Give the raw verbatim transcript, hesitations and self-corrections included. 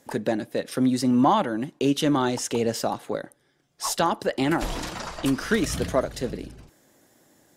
could benefit from using modern H M I SCADA software. Stop the anarchy. Increase the productivity.